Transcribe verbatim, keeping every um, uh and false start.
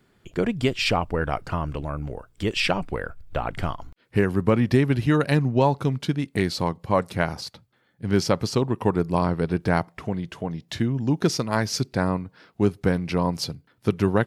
Go to get shopware dot com to learn more. get shopware dot com. Hey everybody, David here, and welcome to the A S O G podcast. In this episode, recorded live at ADAPT twenty twenty-two, Lucas and I sit down with Ben Johnson, the director